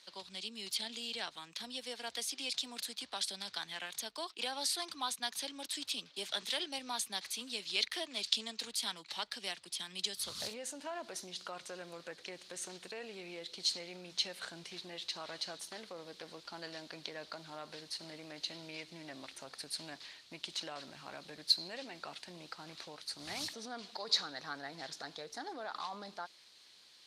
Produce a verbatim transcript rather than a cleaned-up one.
Կողմերի միության լիիրավ անդամ եւ Եվրատեսիլ երկի մրցույթի պաշտոնական հեռարձակող իրավասու ենք մասնակցել մրցույթին եւ ընտրել մեր մասնակցին եւ երգը ներքին ընտրության ու փակ քվեարկության միջոցով։ Ես ընդհանրապես միշտ կարծել եմ, որ պետք է այդպես ընտրել եւ երգիչների միջև խնդիրներ չառաջացնել, որովհետեւ որքան էլ ընկերական հարաբերությունների մեջ են, միևնույն է մրցակցությունը մի քիչ լարում է հարաբերությունները, մենք արդեն մի քանի փորձ ունենք։ Ուզում եմ կոչ անել հանրային հեռուստաընկերությանը, որը ամեն տարի